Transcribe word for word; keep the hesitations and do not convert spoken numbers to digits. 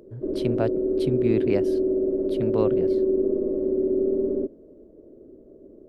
Chimba, chimbirrias, chimborrias.